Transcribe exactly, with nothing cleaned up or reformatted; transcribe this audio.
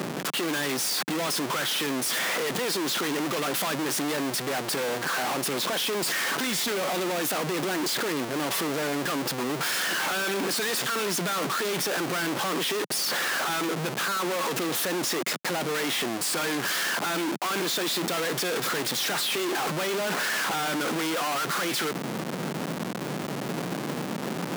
Q and A's, you ask some questions, it appears on the screen, and we've got like five minutes at the end to be able to uh, answer those questions. Please do it, otherwise that'll be a blank screen and I'll feel very uncomfortable. Um, so this panel is about creator and brand partnerships, um, the power of authentic collaboration. So um, I'm an Associate Director of Creative Strategy at Whalar. Um, we are a creator of